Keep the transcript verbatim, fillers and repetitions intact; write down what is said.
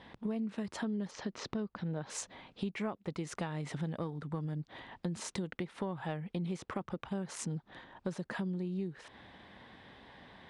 When Vertumnus had spoken thus, he dropped the disguise of an old woman, and stood before her in his proper person, as a comely youth.